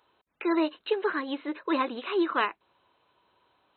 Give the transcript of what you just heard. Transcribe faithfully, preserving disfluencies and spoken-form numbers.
各位，真不好意思，我要离开一会儿。